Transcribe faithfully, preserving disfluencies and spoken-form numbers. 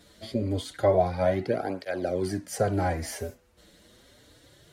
Muskauer Heide an der Lausitzer Neiße.